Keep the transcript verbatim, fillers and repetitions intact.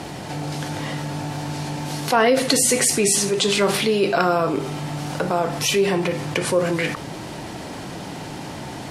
Five to six pieces, which is roughly um, about three hundred to four hundred